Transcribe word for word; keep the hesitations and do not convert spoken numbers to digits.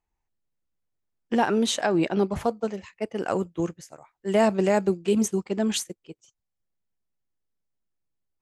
لا مش قوي، انا بفضل الحاجات الاوت دور بصراحه، لعب لعب وجيمز وكده مش سكتي.